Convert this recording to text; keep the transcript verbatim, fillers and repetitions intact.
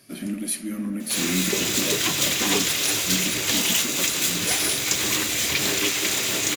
Los señores recibieron un excelente